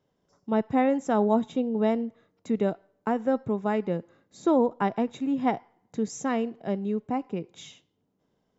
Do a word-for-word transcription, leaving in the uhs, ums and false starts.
My parents are watching went to the other provider so I actually had to sign a new package